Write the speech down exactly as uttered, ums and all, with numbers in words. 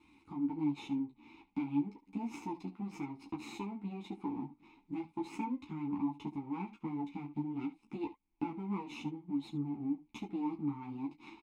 combination, and the aesthetic results are so beautiful that for some time after the white road had been left, the aberration was more to be admired